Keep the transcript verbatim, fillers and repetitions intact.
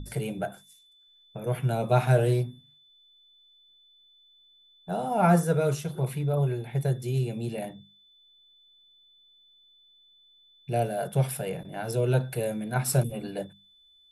كريم بقى. فروحنا بحري. اه عزة بقى والشيخ وفيه بقى والحتت دي جميلة يعني. لا لا تحفة يعني، عايز اقول لك من احسن